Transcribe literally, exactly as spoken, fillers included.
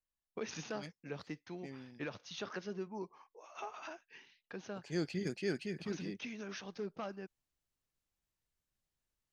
Ouais, c'est ça, Ouais. leurs tétons et leurs t-shirts comme ça debout. Ouah, comme ça. Ok, ok, ok, ok, ok, Après, ça fait ok. qui ne chante pas,